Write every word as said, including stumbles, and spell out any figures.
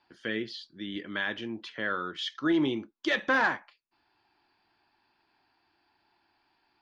face the imagined terror, screaming, "Get back!"